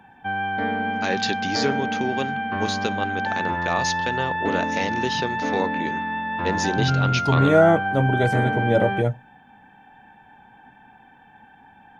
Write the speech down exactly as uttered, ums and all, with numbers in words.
Alte Dieselmotoren musste man mit einem Gasbrenner oder Ähnlichem vorglühen, wenn sie nicht ansprangen. Comía hamburguesas de comida rápida.